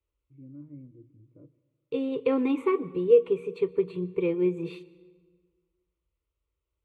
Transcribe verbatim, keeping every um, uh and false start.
Na renda, assim, sabe? E eu nem sabia que esse tipo de emprego existia.